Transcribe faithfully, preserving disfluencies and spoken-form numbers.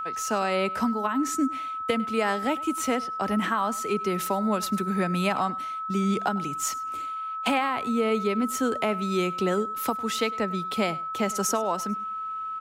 Så øh, konkurrencen, den bliver rigtig tæt, og den har også et øh, formål, som du kan høre mere om lige om lidt. Her i øh, Hjemmetid er vi øh, glade for projekter, vi kan kaste os over, som